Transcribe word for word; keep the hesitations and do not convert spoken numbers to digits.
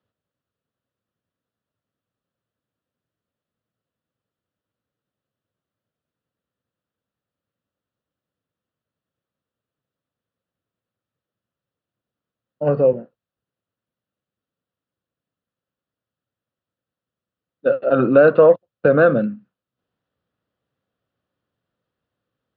اه طبعا. لا, لا يتوقف تماما.